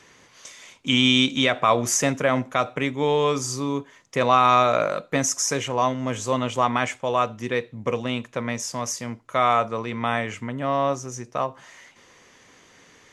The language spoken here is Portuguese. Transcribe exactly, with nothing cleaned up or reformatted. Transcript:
E, e epá, o centro é um bocado perigoso. Tem lá, penso que seja lá umas zonas lá mais para o lado direito de Berlim que também são assim um bocado ali mais manhosas e tal.